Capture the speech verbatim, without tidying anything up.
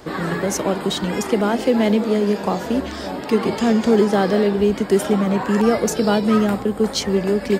बस और कुछ नहीं। उसके बाद फिर मैंने पिया ये कॉफ़ी, क्योंकि ठंड थोड़ी ज़्यादा लग रही थी तो इसलिए मैंने पी लिया। उसके बाद मैं यहाँ पर कुछ वीडियो क्लिप